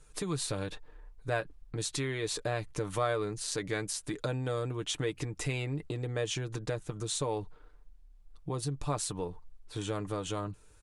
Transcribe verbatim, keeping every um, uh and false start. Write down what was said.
Suicide, that mysterious act of violence against the unknown which may contain in a measure the death of the soul, was impossible to Jean Valjean.